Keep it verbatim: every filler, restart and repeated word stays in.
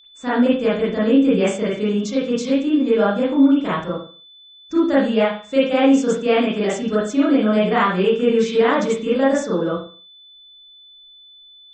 Sa ammette apertamente di essere felice che Chetin glielo abbia comunicato. Tuttavia, Fekeli sostiene che la situazione non è grave e che riuscirà a gestirla da solo.